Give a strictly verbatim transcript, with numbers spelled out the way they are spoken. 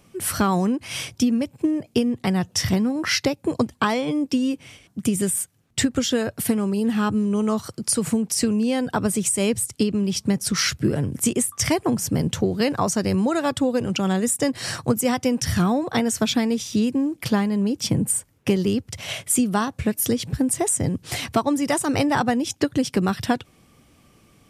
Frauen, die mitten in einer Trennung stecken und allen, die dieses typische Phänomen haben, nur noch zu funktionieren, aber sich selbst eben nicht mehr zu spüren. Sie ist Trennungsmentorin, außerdem Moderatorin und Journalistin und sie hat den Traum eines wahrscheinlich jeden kleinen Mädchens gelebt. Sie war plötzlich Prinzessin. Warum sie das am Ende aber nicht glücklich gemacht hat